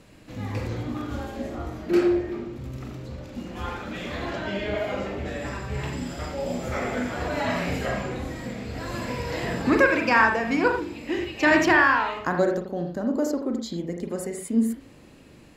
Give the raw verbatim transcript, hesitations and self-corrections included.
Muito obrigada, viu? Tchau, tchau. Agora eu tô contando com a sua curtida que você se inscreve.